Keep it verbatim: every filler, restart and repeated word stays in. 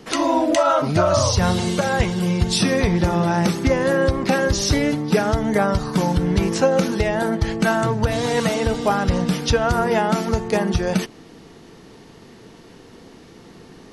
我想带你去到海边看夕阳，然后你侧脸，那唯美的画面，这样的感觉。